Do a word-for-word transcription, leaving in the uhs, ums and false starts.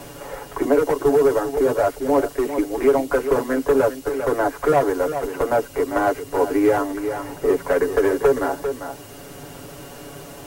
Primero porque hubo demasiadas muertes y murieron casualmente las personas clave, las personas que más podrían esclarecer el tema.